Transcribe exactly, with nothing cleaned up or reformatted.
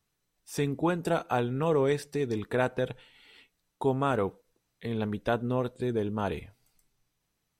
Se encuentra al noroeste del cráter Komarov, en la mitad norte del Mare.